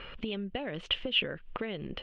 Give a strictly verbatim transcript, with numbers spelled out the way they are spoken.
The embarrassed Fisher grinned.